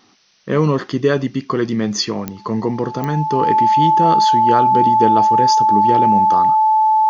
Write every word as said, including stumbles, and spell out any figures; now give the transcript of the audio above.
È un'orchidea di piccole dimensioni, con comportamento epifita sugli alberi della foresta pluviale montana.